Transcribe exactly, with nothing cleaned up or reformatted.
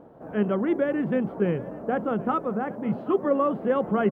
And the rebate is instant. That's on top of Acme's super low sale prices.